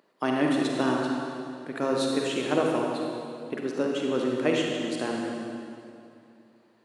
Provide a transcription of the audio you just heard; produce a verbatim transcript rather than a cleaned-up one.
I noticed that, because if she had a fault, it was that she was impatient in standing.